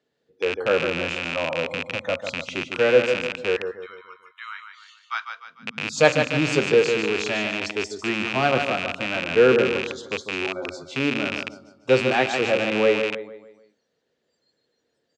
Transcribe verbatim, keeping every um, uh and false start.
their carbon emission and all. They can pick up some cheap credits and carry what we're doing. But the second piece of this we were saying is this Green Climate Fund that came out of Durban, which is supposed to be one of its achievements, doesn't actually have any way